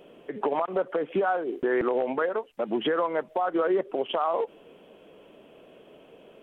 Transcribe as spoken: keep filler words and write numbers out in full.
el comando especial de los bomberos, me pusieron en el patio ahí esposado.